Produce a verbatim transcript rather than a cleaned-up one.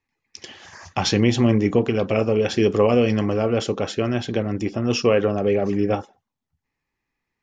Asimismo, indicó que el aparato había sido probado en innumerables ocasiones, garantizando su aeronavegabilidad.